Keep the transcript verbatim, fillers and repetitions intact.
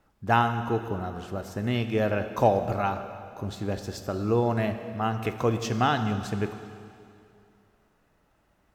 Danko con Arnold Schwarzenegger, Cobra con Sylvester Stallone, ma anche Codice Magnum, sempre